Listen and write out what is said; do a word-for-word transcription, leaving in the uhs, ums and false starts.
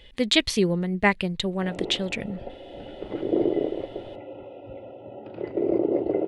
The gypsy woman beckoned to one of the children.